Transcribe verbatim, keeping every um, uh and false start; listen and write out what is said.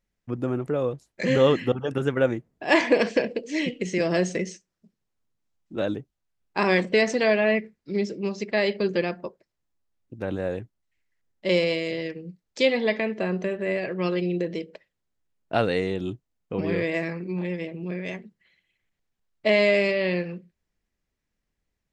Punto menos para vos. Do- doble entonces para mí. Y si vos decís. Dale, A ver, te voy a decir ahora de mis- música y cultura pop. dale, dale. Eh, ¿quién es la cantante de Rolling in the Deep? Adele, Muy obvio. bien, muy bien, muy bien. Eh,